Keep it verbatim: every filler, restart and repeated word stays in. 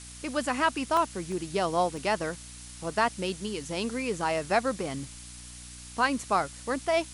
It was a happy thought for you to yell all together, for that made me as angry as I have ever been. Fine sparks, weren't they?